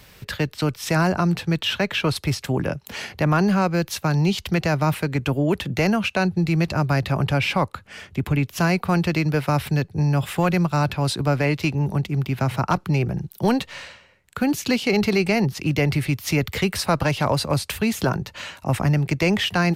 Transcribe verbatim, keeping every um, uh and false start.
Tritt Sozialamt mit Schreckschusspistole. Der Mann habe zwar nicht mit der Waffe gedroht, dennoch standen die Mitarbeiter unter Schock. Die Polizei konnte den Bewaffneten noch vor dem Rathaus überwältigen und ihm die Waffe abnehmen. Und künstliche Intelligenz identifiziert Kriegsverbrecher aus Ostfriesland. Auf einem Gedenkstein